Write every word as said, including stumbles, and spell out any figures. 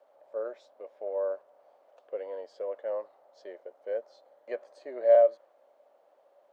first before putting any silicone, see if it fits. Get the two halves